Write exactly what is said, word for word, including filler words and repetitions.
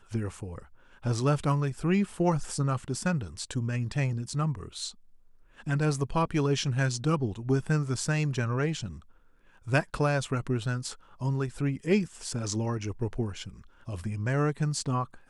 therefore, has left only three-fourths enough descendants to maintain its numbers. And as the population has doubled within the same generation, that class represents only three-eighths as large a proportion of the American stock